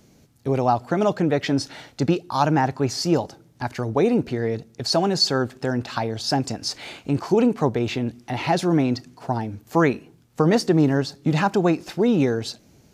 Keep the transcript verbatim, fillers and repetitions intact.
It would allow criminal convictions to be automatically sealed after a waiting period if someone has served their entire sentence, including probation, and has remained crime-free. For misdemeanors, you'd have to wait three years